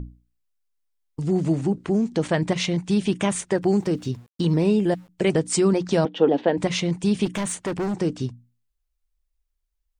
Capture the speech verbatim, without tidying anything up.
w w w punto fantascientificast punto it. Email redazione chiocciola fantascientificast punto it.